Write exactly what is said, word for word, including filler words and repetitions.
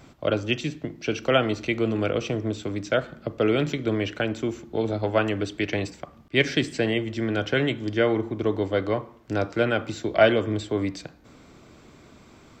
oraz dzieci z przedszkola miejskiego numer osiem w Mysłowicach apelujących do mieszkańców o zachowanie bezpieczeństwa. W pierwszej scenie widzimy naczelnik Wydziału Ruchu Drogowego na tle napisu I love Mysłowice.